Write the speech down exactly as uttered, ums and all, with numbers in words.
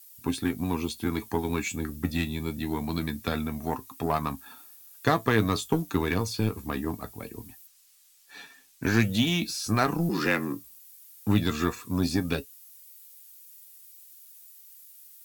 после множественных полуночных бдений над его монументальным ворк-планом, капая на стол, ковырялся в моем аквариуме. «Жди снаружи», выдержав назидать